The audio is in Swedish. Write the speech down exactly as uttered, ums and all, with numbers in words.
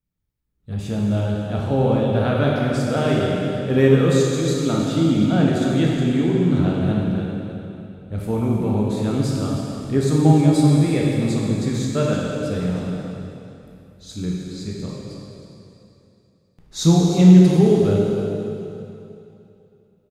Jag känner, jaha, är det här verkligen Sverige? Eller är det Östtyskland, Kina eller Sovjetunionen här händer? Jag får en obehagskänsla. Det är så många som vet men som blir tystade, säger han. Slut citat. Så enligt Robert